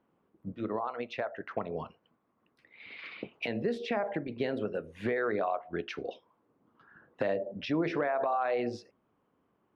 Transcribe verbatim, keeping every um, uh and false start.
Deuteronomy chapter twenty-one. And this chapter begins with a very odd ritual that Jewish rabbis